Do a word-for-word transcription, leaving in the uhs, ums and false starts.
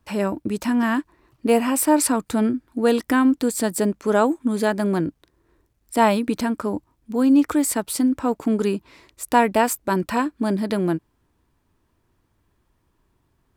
जिथाइयाव बिथाङा देरहासार सावथुन वेलकाम टू सज्जनपुरआव नुजादोंमोन, जाय बिथांखौ बयनिख्रुइ साबसिन फावखुंग्रि स्टारडास्ट बान्था मोनहोदोंमोन।